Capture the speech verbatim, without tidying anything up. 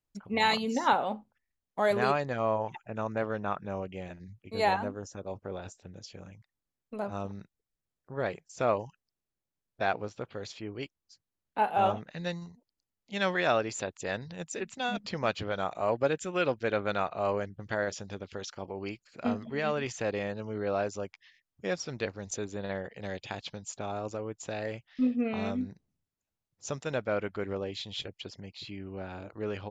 Come Now on. you know, or at Now least, I know, and I'll never not know again because I'll yeah, never settle for less than this feeling. love that. Um, right. So that was the first few weeks. Uh-oh. Um, and then, you know, reality sets in. It's it's not too much of an uh-oh, but it's a little bit of an uh-oh in comparison to the first couple of weeks. Um, reality Hmm. set in, and we realized like we have some differences in our in our attachment styles, I would say. Hmm. Um, something about a good relationship just makes you uh, really